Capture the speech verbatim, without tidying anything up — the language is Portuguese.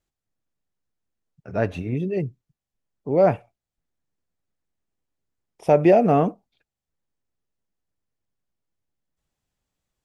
É da Disney? Ué, sabia não.